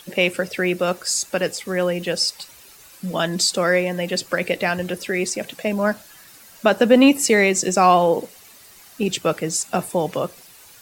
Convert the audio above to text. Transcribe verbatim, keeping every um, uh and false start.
pay for three books, but it's really just one story and they just break it down into three, so you have to pay more. But the Beneath series is all, each book is a full book.